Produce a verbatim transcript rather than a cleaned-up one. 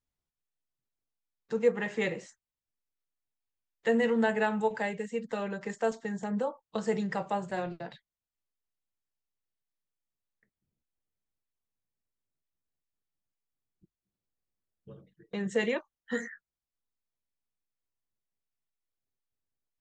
¿Tú qué prefieres? ¿Tener una gran boca y decir todo lo que estás pensando o ser incapaz de hablar? ¿En serio?